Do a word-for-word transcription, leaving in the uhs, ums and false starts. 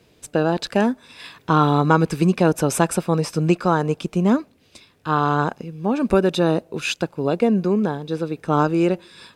speváčka a máme tu vynikajúceho saxofonistu Nikolaja Nikitina a môžem povedať, že už takú legendu na jazzový klavír